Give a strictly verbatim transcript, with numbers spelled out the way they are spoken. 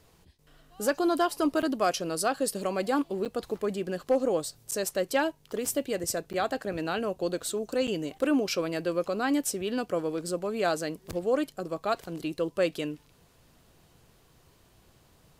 Законодавством передбачено захист громадян у випадку подібних погроз. Це стаття триста п'ятдесят п'ята Кримінального кодексу України «Примушування до виконання цивільно-правових зобов'язань», говорить адвокат Андрій Толпекін.